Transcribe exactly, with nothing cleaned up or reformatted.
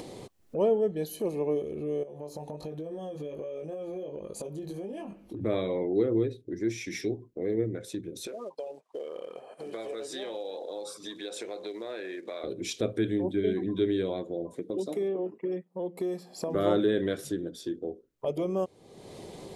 Ouais, ouais, bien sûr, je, re- je- on va se rencontrer demain vers neuf heures. Ça te dit de venir? Bah ouais, ouais, je, je suis chaud. Oui, ouais, merci, bien sûr. Ouais, donc, euh, je Bah dirais vas-y, bien. on, on se dit bien sûr à demain et bah je t'appelle une, Ok, de- une demi-heure avant. On fait comme ça? ok, ok, ok, ça me Bah va. allez, merci, merci. Bon. À demain.